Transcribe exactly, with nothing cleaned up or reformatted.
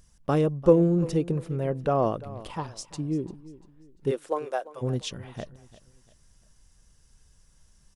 by a bone taken from their dog and cast to you. They have flung that bone at your head.